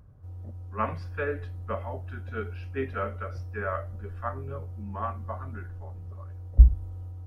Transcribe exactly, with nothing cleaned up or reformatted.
Rumsfeld behauptete später, dass der Gefangene human behandelt worden sei.